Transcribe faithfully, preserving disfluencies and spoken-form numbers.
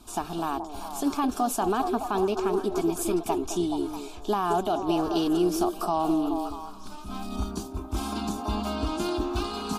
สหรัฐซึ่งท่านก็สามารถรับฟังได้ทางอินเทอร์เน็ตเช่นกันที่ ลาว ดอท วี โอ เอ นิวส์ ดอท คอม